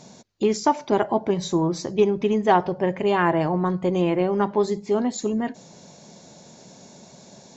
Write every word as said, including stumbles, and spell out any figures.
Il software open source viene utilizzato per creare o mantenere una posizione sul mercato.